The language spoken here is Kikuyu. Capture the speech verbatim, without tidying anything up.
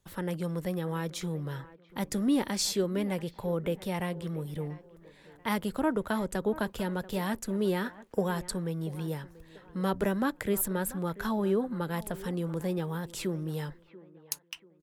Fanagio muthenya wa Juma. Atumia acio mena gikonde kia rangi muiru. Angikorwo ndukahota guka kiama kia atumia ugatumenyithia. Mabura ma Christmas mwaka uyu magatafanio muthenya wa Kiumia.